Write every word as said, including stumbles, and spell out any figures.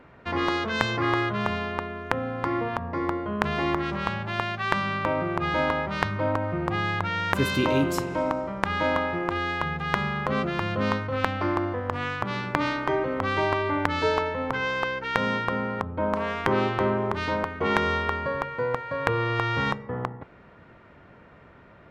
fifty-eight,